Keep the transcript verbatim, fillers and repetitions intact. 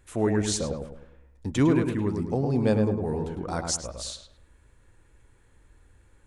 for yourself, and do it if you are the only man in the world who acts thus.